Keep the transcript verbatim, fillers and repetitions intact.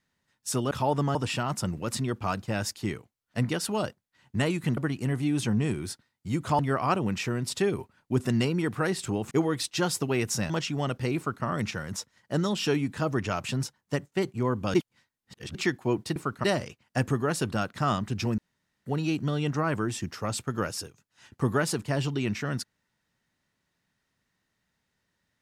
So let's call them all the shots on what's in your podcast queue. And guess what? Now you can celebrity interviews or news, you call your auto insurance too. With the Name Your Price tool, it works just the way it sounds. How much you want to pay for car insurance, and they'll show you coverage options that fit your budget. Get your quote today for today at Progressive dot com to join twenty-eight million drivers who trust Progressive. Progressive Casualty Insurance.